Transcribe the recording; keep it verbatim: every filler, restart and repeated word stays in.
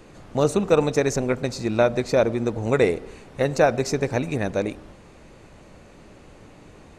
महसूल कर्मचारी संघटनेचे जिल्हाध्यक्ष अरविंद घोंगडे यांच्या अध्यक्षतेखाली घेण्यात आली।